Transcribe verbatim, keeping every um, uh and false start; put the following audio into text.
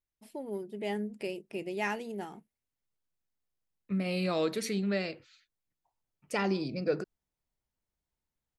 父母这边给给的压力呢？没有，就是因为家里那个